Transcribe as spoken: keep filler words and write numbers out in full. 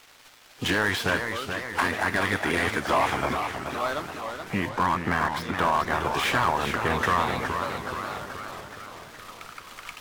Jerry said, I, I gotta get the aphids off of him. He brought Max the dog out of the shower and began drying.